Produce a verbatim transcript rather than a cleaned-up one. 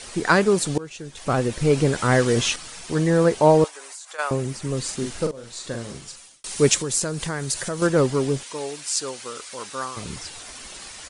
The idols worshipped by the pagan Irish were nearly all of them stones, mostly pillar stones, which were sometimes covered over with gold, silver, or bronze.